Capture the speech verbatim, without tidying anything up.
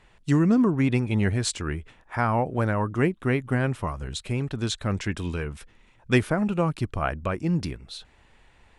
You remember reading in your history how, when our great-great-grandfathers came to this country to live, they found it occupied by Indians.